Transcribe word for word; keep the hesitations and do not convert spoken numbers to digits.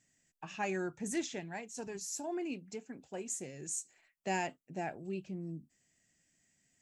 a higher position, right? So there's so many different places that that we can